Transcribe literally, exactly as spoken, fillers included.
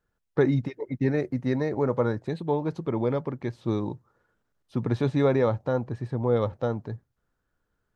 Pe- Y tiene, y tiene, y tiene, bueno, para el exchange supongo que es súper buena porque su, su precio sí varía bastante, sí se mueve bastante.